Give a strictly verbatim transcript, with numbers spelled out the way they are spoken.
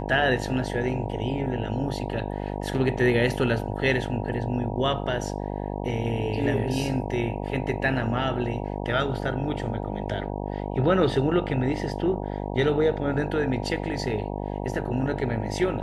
es una ciudad increíble, la música. Disculpa que te diga esto, las mujeres son mujeres muy guapas, eh, el ambiente, gente tan amable, te va a gustar mucho, me comentaron. Y bueno, según lo que me dices tú, ya lo voy a poner dentro de mi checklist, eh, esta comuna que me mencionas.